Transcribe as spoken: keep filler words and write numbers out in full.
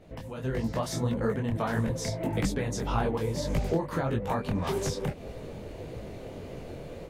Whether in bustling urban environments, expansive highways, or crowded parking lots,